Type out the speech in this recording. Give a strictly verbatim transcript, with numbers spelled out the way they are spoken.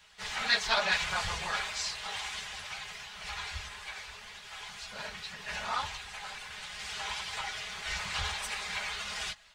And that's how that cover works. Let's go ahead and turn that off.